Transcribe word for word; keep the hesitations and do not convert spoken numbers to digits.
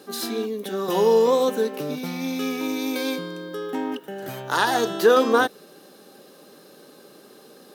seem to hold the key. I don't mind.